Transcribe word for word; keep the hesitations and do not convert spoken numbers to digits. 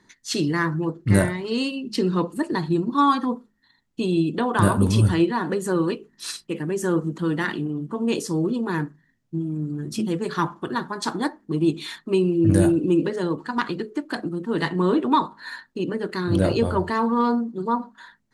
chỉ là một Dạ, cái trường hợp rất là hiếm hoi thôi. Thì đâu dạ đó thì đúng chị rồi. thấy là bây giờ ấy, kể cả bây giờ thì thời đại công nghệ số, nhưng mà ừm, chị thấy việc học vẫn là quan trọng nhất, bởi vì mình Dạ, mình mình bây giờ các bạn ấy được tiếp cận với thời đại mới đúng không, thì bây giờ càng ngày càng dạ yêu cầu vâng. cao hơn đúng không.